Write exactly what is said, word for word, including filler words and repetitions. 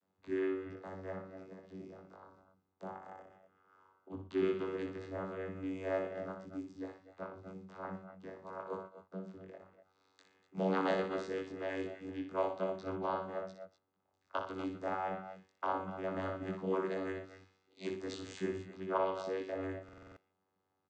Gud är nämligen redan där. Och du behöver känna dig mer än att ditt hjärta och din tanke vara öppen för det. Många människor säger till mig när vi pratar om troandet att de inte är andliga människor eller inte så kyrkliga av sig eller